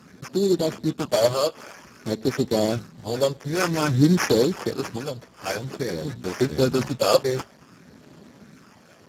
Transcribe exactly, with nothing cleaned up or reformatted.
stehe das die dabei hat, heute sogar Volunteer himself, ja das Holland, das ist ja, dass du da bist.